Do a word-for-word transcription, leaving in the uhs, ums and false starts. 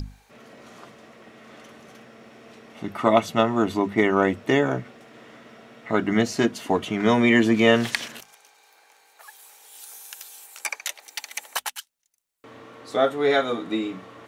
The cross member is located right there. Hard to miss it. It's fourteen millimeters again. So after we have the, the